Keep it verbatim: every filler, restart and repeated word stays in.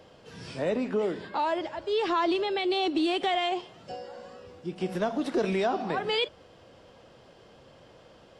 Very good. और अभी हाल ही में मैंने बीए करा है। ये कितना कुछ कर लिया आपने। और मेरी